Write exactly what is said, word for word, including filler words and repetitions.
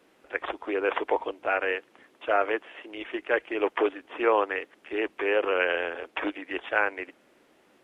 su cui adesso può contare Chavez, significa che l'opposizione, che per eh, più di dieci anni